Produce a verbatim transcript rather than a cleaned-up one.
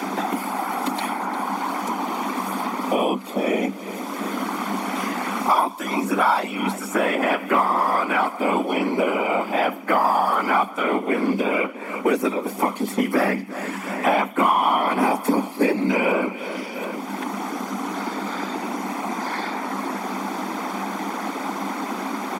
Okay. All things that I used to say have gone out the window, have gone out the window. Where's that other fucking teabag? Have gone out the window.